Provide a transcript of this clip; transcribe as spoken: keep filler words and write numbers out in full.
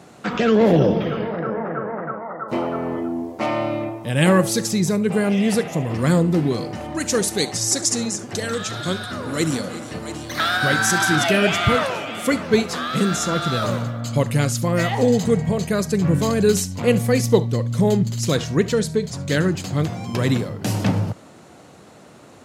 Rock and roll. An hour of sixties underground music from around the world. Retrospect sixties Garage Punk Radio. Great sixties Garage Punk, Freak Beat and Psychedelic. Podcast via all good podcasting providers and facebook.com slash retrospect garage punk radio.